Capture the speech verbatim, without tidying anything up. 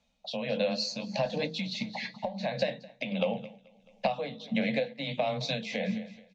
所有的食物，它就会聚集。通常在顶楼，它会有一个地方是全